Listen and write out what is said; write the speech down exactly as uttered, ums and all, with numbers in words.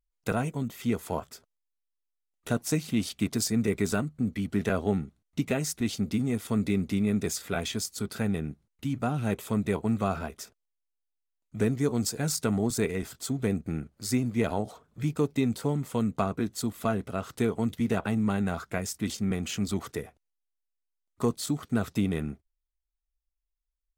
drei und vier fort. Tatsächlich geht es in der gesamten Bibel darum, die geistlichen Dinge von den Dingen des Fleisches zu trennen, die Wahrheit von der Unwahrheit. Wenn wir uns erster Mose elf zuwenden, sehen wir auch, wie Gott den Turm von Babel zu Fall brachte und wieder einmal nach geistlichen Menschen suchte. Gott sucht nach denen,